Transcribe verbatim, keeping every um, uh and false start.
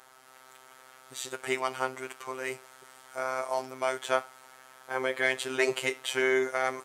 This is the P one hundred pulley uh, on the motor, and we're going to link it to um,